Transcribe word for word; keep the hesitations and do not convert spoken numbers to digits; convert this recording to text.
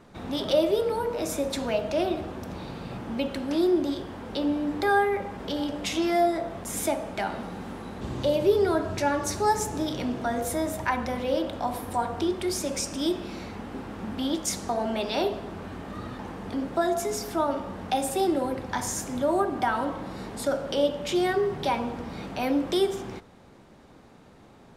The A V node is situated between the interatrial septum. A V node transfers the impulses at the rate of forty to sixty beats per minute. Impulses from S A node are slowed down so atrium can empty